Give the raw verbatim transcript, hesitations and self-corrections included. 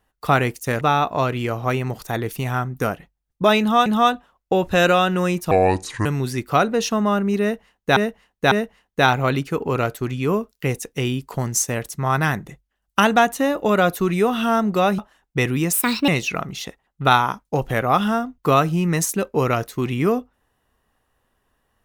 کاراکتر و آریاهای مختلفی هم داره. با این حال این حال اپرا نوعی تئاتر موزیکال به شمار میره در, در, در حالی که اوراتوریو قطعه‌ای کنسرت ماننده. البته اوراتوریو هم گاهی به روی صحنه اجرا میشه و اپرا هم گاهی مثل اوراتوریو